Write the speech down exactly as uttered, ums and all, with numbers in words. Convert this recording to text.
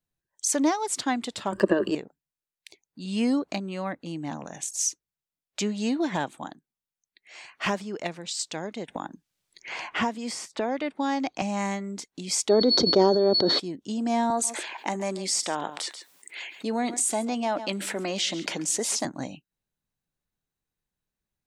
So now it's time to talk about you. You and your email lists. Do you have one? Have you ever started one? Have you started one and you started to gather up a few emails and then you stopped? You weren't sending out information consistently.